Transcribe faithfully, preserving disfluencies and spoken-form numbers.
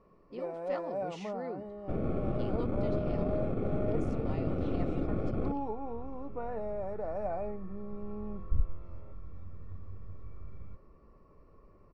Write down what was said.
The old fellow was shrewd. He looked at Hal and smiled half-heartedly.